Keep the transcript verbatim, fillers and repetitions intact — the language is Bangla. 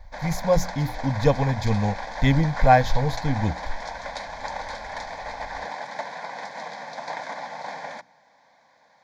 ক্রিসমাস ইভ উদযাপনের জন্য টেবিল প্রায় সমস্তই বুকড।